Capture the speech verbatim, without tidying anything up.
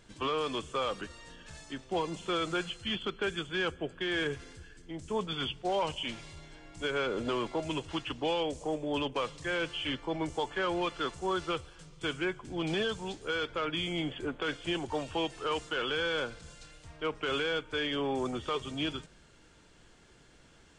plano, sabe? E, pô, não é difícil até dizer, porque em todos os esportes, né, no, como no futebol, como no basquete, como em qualquer outra coisa, você vê que o negro é, tá ali em, tá em cima, como foi, é o Pelé, tem o Pelé, tem o, nos Estados Unidos,